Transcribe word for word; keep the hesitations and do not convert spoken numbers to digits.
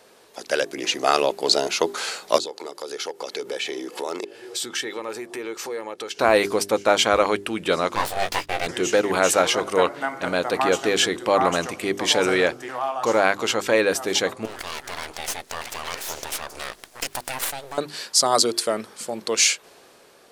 a települési vállalkozások, azoknak azért sokkal több esélyük van. Szükség van az itt élők folyamatos tájékoztatására, hogy tudjanak a feltételentő beruházásokról, emelte ki a térség parlamenti képviselője. Kara Ákos a fejlesztések százötven fontos